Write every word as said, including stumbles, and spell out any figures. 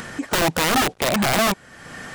không có một kẽ hở.